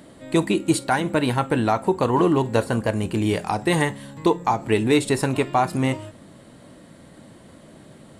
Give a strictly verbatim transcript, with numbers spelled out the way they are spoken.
क्योंकि इस टाइम पर यहाँ पर लाखों करोड़ों लोग दर्शन करने के लिए आते हैं। तो आप रेलवे स्टेशन के पास में